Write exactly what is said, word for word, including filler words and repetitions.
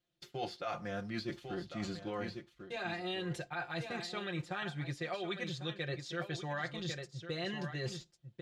Full stop, man. Music for stop, Jesus' man. glory. Music for yeah, Jesus and glory. I, I yeah, think so many times we could say, oh, we could just look at it surface, or I can just bend this